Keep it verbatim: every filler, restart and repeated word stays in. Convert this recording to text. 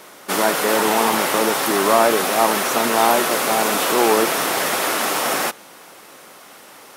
Right there, the one on the furthest to your right is Island Sunrise, that's Island Shores.